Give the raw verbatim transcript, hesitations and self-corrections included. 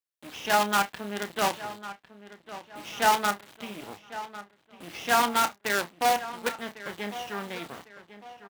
You shall not commit adultery. You shall not steal. You shall not bear false witness against your neighbor.